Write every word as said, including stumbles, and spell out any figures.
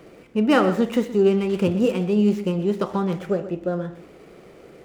maybe I also choose durian leh you can eat and then you can use the horn and throw at people mah